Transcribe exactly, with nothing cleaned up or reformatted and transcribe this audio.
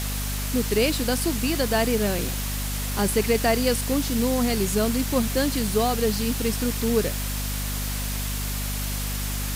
no trecho da subida da Ariranha. As secretarias continuam realizando importantes obras de infraestrutura.